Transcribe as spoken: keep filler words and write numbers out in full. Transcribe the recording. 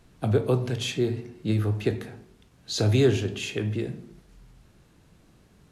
aby oddać się jej w opiekę, zawierzyć siebie